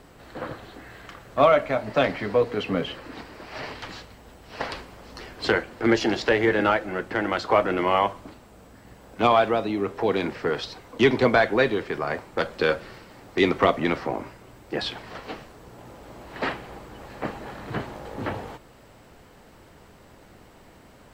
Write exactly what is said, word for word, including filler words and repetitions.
All right, Captain, thanks. You're both dismissed. Sir, permission to stay here tonight and return to my squadron tomorrow? No, I'd rather you report in first. You can come back later if you'd like, but uh, be in the proper uniform. Yes, sir.